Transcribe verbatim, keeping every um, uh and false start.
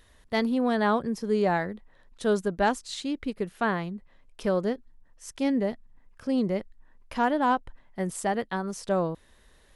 Then he went out into the yard, chose the best sheep he could find, killed it, skinned it, cleaned it, cut it up, and set it on the stove.